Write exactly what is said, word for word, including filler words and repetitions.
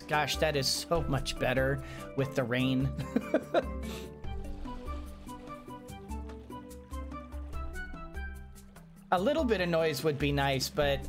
Gosh, that is so much better with the rain. A little bit of noise would be nice, but